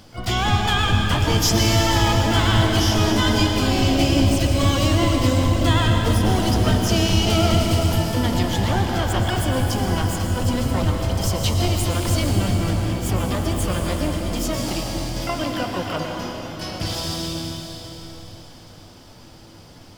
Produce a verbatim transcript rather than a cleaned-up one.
Надежные окна заказывайте у нас по телефонам пятьдесят четыре сорок семь ноль ноль сорок один сорок один пятьдесят три. Фабрика окон.